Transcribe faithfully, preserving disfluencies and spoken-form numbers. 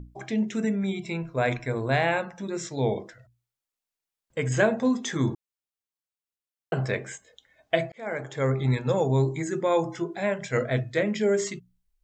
walked into the meeting like a lamb to the slaughter. Example two. Context. A character in a novel is about to enter a dangerous situation